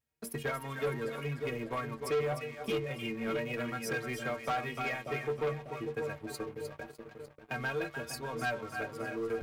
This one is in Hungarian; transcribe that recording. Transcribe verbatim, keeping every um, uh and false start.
Azt is elmondja, hogy az olimpiai bajnok célja két egyéni aranyérem megszerzése a párizsi játékokon kétezer-huszonötben. Emellett lesz szó a Melbourne-ben zajló